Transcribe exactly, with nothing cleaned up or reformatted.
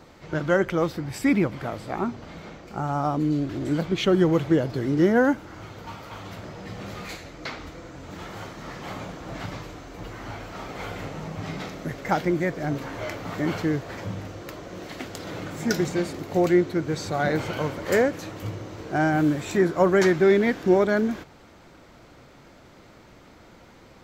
We're very close to the city of Gaza. Um, let me show you what we are doing here. We're cutting it and into few pieces according to the size of it. And she's already doing it more than